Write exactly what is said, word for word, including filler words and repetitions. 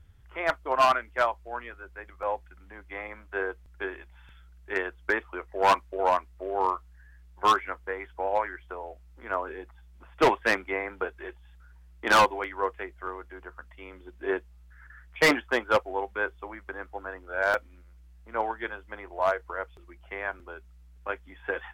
camp going on in California that they developed a new game that it's it's basically a four on four on four version of baseball. You're still, you know, it's still the same game, but it's, you know, the way you rotate through and do different teams, it, it changes things up a little bit. So we've been implementing that, and you know, we're getting as many live reps as we can. But like you said,